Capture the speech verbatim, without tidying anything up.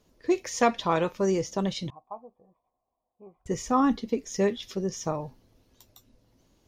Crick's subtitle for the astonishing hypothesis is "The Scientific Search for the Soul".